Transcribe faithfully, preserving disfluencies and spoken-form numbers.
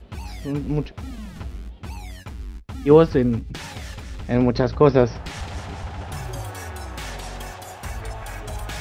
mucho, en, en muchas cosas.